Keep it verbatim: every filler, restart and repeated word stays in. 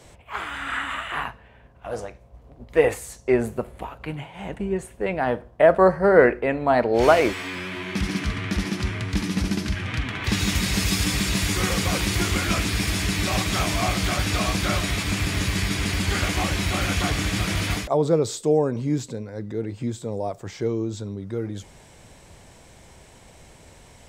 ah, I was like, this is the fucking heaviest thing I've ever heard in my life. I was at a store in Houston. I'd go to Houston a lot for shows, and we'd go to these